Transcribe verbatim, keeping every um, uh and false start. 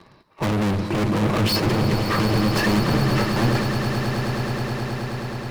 All these people are sitting in front of a table.